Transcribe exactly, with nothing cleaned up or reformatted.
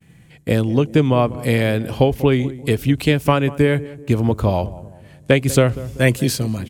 and look them up. And hopefully, if you can't find it there, give them a call. Thank you, sir. Thank you so much.